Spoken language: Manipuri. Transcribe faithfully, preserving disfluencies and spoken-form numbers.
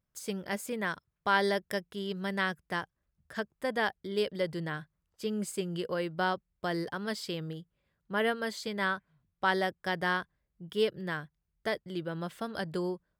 ꯁꯤꯡ ꯑꯁꯤꯅ ꯄꯥꯂꯛꯀꯀꯤ ꯃꯅꯥꯛꯇ ꯈꯛꯇꯗ ꯂꯦꯞꯂꯗꯨꯅ ꯆꯤꯡꯁꯤꯡꯒꯤ ꯑꯣꯏꯕ ꯄꯜ ꯑꯃ ꯁꯦꯝꯃꯤ, ꯃꯔꯝ ꯑꯁꯤꯅ ꯄꯥꯂꯛꯀꯗ ꯒꯦꯞꯅ ꯇꯠꯂꯤꯕ ꯃꯐꯝ ꯑꯗꯨ